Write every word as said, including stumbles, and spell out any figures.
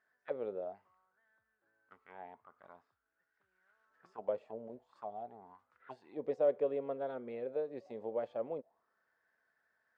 É verdade. É, para caralho. Só baixou muito o salário. Eu pensava que ele ia mandar na merda e assim, vou baixar muito.